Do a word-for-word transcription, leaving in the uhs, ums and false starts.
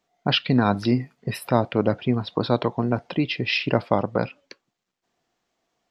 Ashkenazy è stato dapprima sposato con l'attrice Shira Farber.